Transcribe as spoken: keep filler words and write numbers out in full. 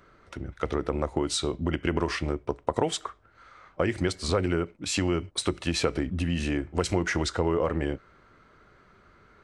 которые там находятся, были переброшены под Покровск, а их место заняли силы сто пятидесятой дивизии восьмой общевойсковой армии.